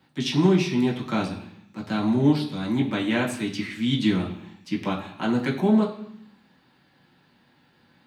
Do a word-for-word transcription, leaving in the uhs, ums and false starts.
Почему еще нет указа? Потому что они боятся этих видео. Типа, а на каком